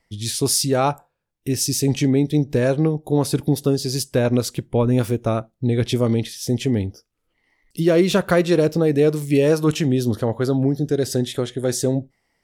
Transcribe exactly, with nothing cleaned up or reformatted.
de dissociar esse sentimento interno com as circunstâncias externas que podem afetar negativamente esse sentimento. E aí já cai direto na ideia do viés do otimismo, que é uma coisa muito interessante que eu acho que vai ser um,